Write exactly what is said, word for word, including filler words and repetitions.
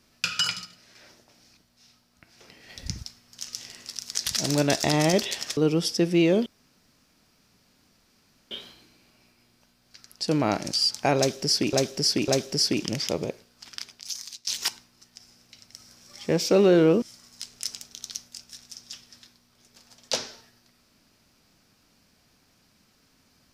I'm going to add a little stevia to mine. I like the sweet, like the sweet, like the sweetness of it. Just a little.